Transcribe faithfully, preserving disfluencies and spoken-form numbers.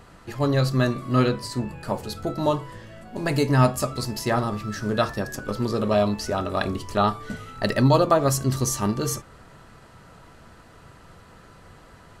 Honja ist mein neu dazu gekauftes Pokémon. Und mein Gegner hat Zapdos und Psyana, habe ich mir schon gedacht. Ja, Zapdos muss er dabei haben, Psyana war eigentlich klar. Er hat Ember dabei, was interessant ist.